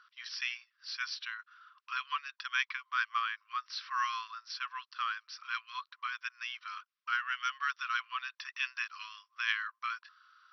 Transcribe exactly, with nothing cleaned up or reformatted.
You see, sister, I wanted to make up my mind once for all, and several times I walked by the Neva. I remember that I wanted to end it all there, but